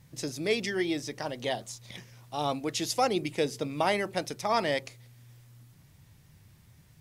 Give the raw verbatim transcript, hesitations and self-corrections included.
It's as majory as it kind of gets, um, which is funny because the minor pentatonic